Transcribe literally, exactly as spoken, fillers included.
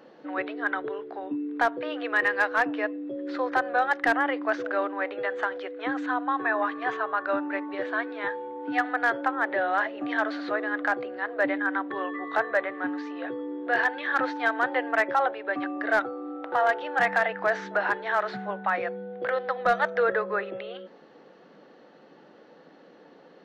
wedding Anabulku. Tapi gimana nggak kaget? Sultan banget karena request gaun wedding dan sangjitnya sama mewahnya sama gaun bride biasanya. Yang menantang adalah ini harus sesuai dengan cuttingan badan Anabul, bukan badan manusia. Bahannya harus nyaman dan mereka lebih banyak gerak. Apalagi mereka request bahannya harus full payet. Beruntung banget Dodogo ini